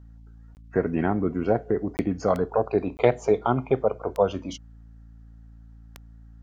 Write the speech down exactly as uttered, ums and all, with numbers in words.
Ferdinando Giuseppe utilizzò le proprie ricchezze anche per propositi suoi.